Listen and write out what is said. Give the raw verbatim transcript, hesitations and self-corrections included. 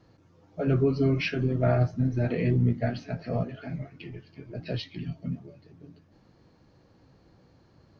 حالا بزرگ شده و از نظر علمی در سطح عالی قرار گرفته و تشکیل خانواده داده.